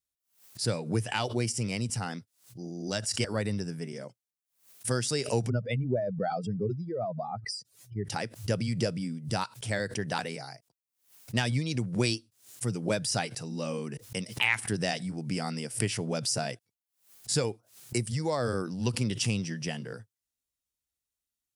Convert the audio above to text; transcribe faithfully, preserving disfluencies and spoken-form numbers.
So without wasting any time, let's get right into the video. Firstly, open up any web browser and go to the U R L box. Here, type w w w dot character dot a i. Now, you need to wait for the website to load, and after that, you will be on the official website. So if you are looking to change your gender,